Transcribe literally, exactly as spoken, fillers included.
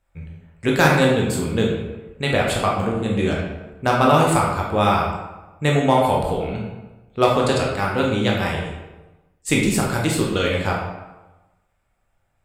หรือการเงินหนึ่งศูนย์หนึ่งในแบบฉบับมนุษย์เงินเดือนนำมาเล่าให้ฟังครับว่าในมุมมองของผมเราควรจะจัดการเรื่องนี้ยังไงสิ่งที่สำคัญที่สุดเลยนะครับ